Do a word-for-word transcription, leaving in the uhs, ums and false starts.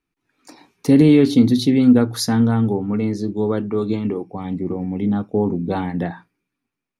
Teriiyo kintu kibi nga kusanga ng'omulenzi gw'obadde ogenda okwanjula omulinako oluganda.